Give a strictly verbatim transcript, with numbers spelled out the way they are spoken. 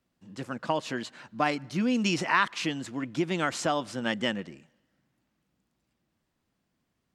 different cultures, by doing these actions, we're giving ourselves an identity.